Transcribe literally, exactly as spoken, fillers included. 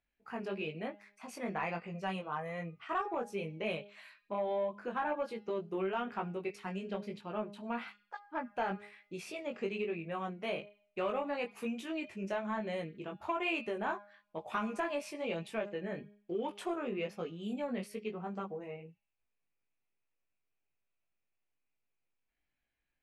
한 적이 있는 사실은 나이가 굉장히 많은 할아버지인데 네. 어 그 할아버지도 놀란 감독의 장인 정신처럼 정말 한 땀 한 땀 이 씬을 그리기로 유명한데 여러 명의 군중이 등장하는 이런 퍼레이드나 뭐 광장의 씬을 연출할 때는 오 초를 위해서 이 년을 쓰기도 한다고 해.